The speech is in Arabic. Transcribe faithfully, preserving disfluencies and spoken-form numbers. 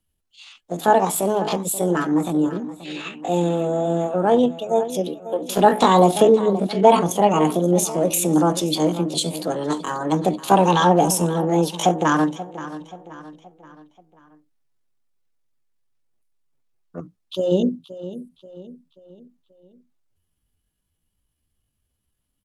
بتفرج على السينما، بحب السينما عامة يعني. آه قريب كده اتفر- اتفرجت على فيلم، كنت امبارح بتفرج على فيلم اسمه اكس مراتي، مش عارف انت شفته ولا لا، ولا انت بتتفرج على العربي اصلا ولا مش بتحب العربي؟ اوكي.